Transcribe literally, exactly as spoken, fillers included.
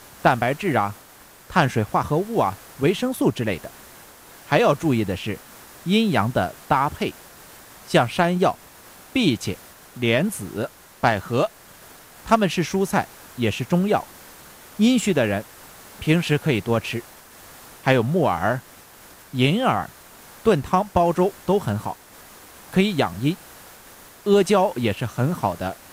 蛋白质啊、碳水化合物啊、维生素之类的。还要注意的是阴阳的搭配，像山药、荸荠、莲子、百合，它们是蔬菜，也是中药，阴虚的人平时可以多吃。还有木耳、银耳，炖汤煲粥都很好，可以养阴。阿胶也是很好的